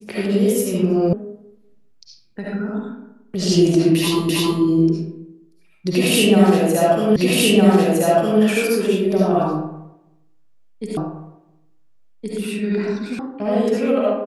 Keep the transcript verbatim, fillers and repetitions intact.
Curly, c'est mon... D'accord. Je l'ai depuis, depuis, depuis que je suis née, en fait. C'est la première, depuis que je suis née, en fait. C'est la première chose que j'ai vue dans ma vie. Et, et tu veux pas toujours? On est toujours là.